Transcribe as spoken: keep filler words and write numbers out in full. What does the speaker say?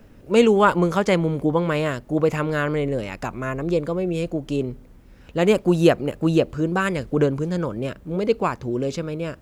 ไม่รู้ว่ามึงเข้าใจมุมกูบ้างไหมอ่ะกูไปทำงานมาเหนื่อยอ่ะกลับมาน้ำเย็นก็ไม่มีให้กูกินแล้วเนี่ยกูเหยียบเนี่ยกูเหยียบพื้นบ้านเนี่ยกูเดินพื้นถนนเนี่ยมึงไม่ได้กวาดถูเลยใช่ไหมเนี่ย